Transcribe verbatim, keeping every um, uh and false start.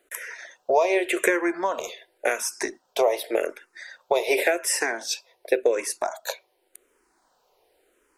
"Why are you carrying money?" asked the tribesman, when he had searched the boy's back.